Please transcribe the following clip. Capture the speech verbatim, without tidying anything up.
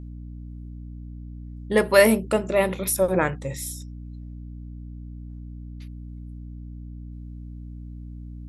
Lo puedes encontrar en restaurantes.